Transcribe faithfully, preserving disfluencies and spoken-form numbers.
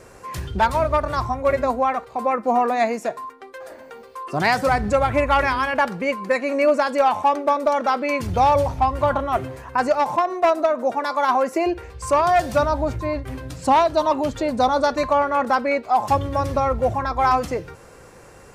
ডাঙৰ ঘটনা সংঘটিত হোৱাৰ খবৰ পোহৰলৈ আহিছে জনাই আছো ৰাজ্যবাসীৰ কাৰণে আন এটা বিগ ব্ৰেকিং নিউজ আজি অসম বন্দৰ দাবী দল সংগঠনত আজি অসম বন্দৰ ঘোষণা কৰা হৈছিল ছয় জনগোষ্ঠীৰ ছয় জনগোষ্ঠীৰ জনজাতিকৰণৰ দাবীত অসম বন্দৰ ঘোষণা কৰা হৈছিল